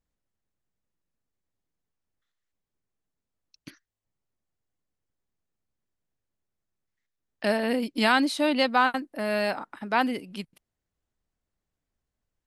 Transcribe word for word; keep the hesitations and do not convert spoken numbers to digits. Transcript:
Ee, yani şöyle ben e, ben de